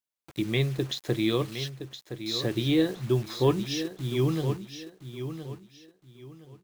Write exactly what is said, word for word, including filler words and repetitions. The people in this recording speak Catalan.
El exterior seria d'un fons i un anus.